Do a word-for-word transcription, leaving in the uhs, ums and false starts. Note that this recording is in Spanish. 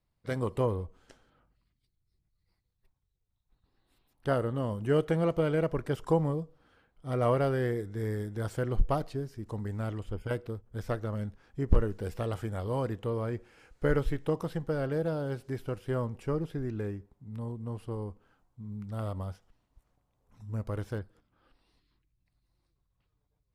Tengo todo. Claro, no. Yo tengo la pedalera porque es cómodo a la hora de, de- de hacer los patches y combinar los efectos. Exactamente. Y por ahí está el afinador y todo ahí. Pero si toco sin pedalera es distorsión, chorus y delay. No, no uso mm, nada más. Me parece.